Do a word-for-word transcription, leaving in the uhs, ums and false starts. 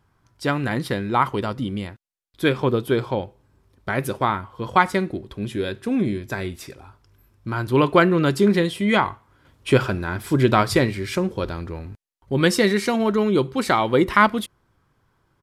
将男神拉回到地面。最后的最后，白子画和花千骨同学终于在一起了，满足了观众的精神需要，却很难复制到现实生活当中。我们现实生活中有不少唯他不去